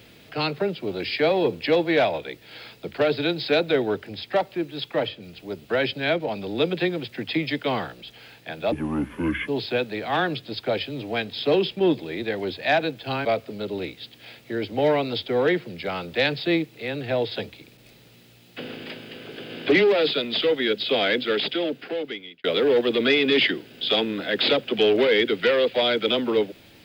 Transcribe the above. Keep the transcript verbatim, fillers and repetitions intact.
Conference with a show of joviality. The president said there were constructive discussions with Brezhnev on the limiting of strategic arms. And other officials said the arms discussions went so smoothly there was added time about the Middle East. Here's more on the story from John Dancy in Helsinki. The U S and Soviet sides are still probing each other over the main issue, some acceptable way to verify the number of